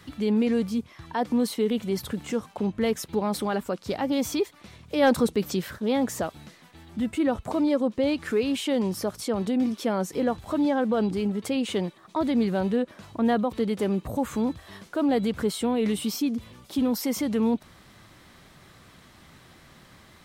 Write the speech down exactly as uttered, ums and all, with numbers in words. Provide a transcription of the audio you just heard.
des mélodies atmosphériques, des structures complexes pour un son à la fois qui est agressif et introspectif, rien que ça. Depuis leur premier E P, Creation, sorti en deux mille quinze, et leur premier album, The Invitation, en deux mille vingt-deux, on aborde des thèmes profonds, comme la dépression et le suicide, qui n'ont cessé de monter.